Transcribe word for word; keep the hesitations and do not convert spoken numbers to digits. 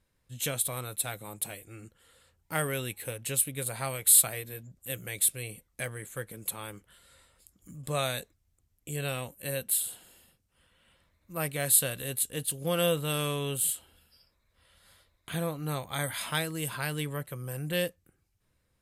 just on Attack on Titan. I really could, just because of how excited it makes me every freaking time. But, you know, it's, like I said, it's it's one of those, I don't know, I highly, highly recommend it.